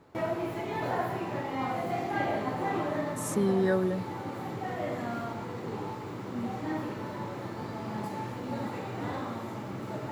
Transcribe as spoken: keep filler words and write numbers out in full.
Sí, obvio.